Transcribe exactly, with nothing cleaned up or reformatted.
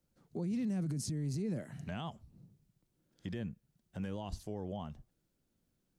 Well, he didn't have a good series either. No, he didn't. And they lost four one.